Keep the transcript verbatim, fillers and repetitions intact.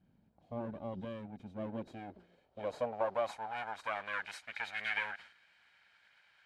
hard all day, which is why I went to, you know, some of our best relievers down there just because we knew they were